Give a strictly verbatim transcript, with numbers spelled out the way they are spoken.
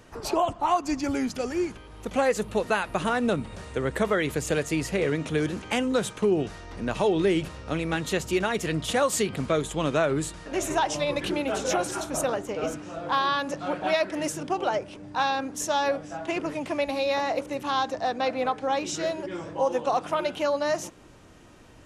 John, how did you lose the lead? The players have put that behind them. The recovery facilities here include an endless pool. In the whole league, only Manchester United and Chelsea can boast one of those. This is actually in the Community Trust facilities, and we open this to the public. Um, so people can come in here if they've had uh, maybe an operation or they've got a chronic illness.